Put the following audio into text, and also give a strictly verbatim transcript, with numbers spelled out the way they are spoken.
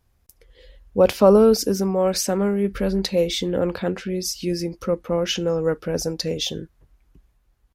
What follows is a more summary presentation on countries using proportional representation.